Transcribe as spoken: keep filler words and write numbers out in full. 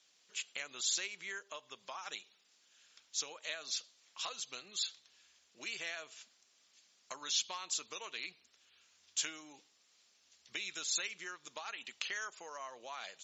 and the Savior of the body. So as husbands, we have a responsibility to be the Savior of the body, to care for our wives,